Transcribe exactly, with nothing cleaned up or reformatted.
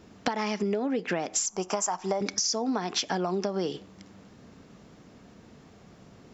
But I have no regrets because I've learned so much along the way.